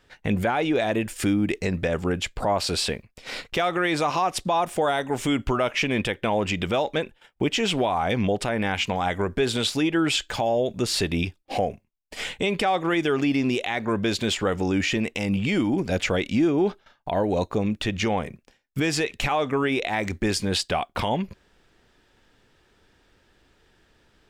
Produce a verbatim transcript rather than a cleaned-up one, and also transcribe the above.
and value-added food and beverage processing. Calgary is a hotspot for agri-food production and technology development, which is why multinational agribusiness leaders call the city home. In Calgary, they're leading the agribusiness revolution, and you, that's right, you, are welcome to join. Visit calgary ag business dot com.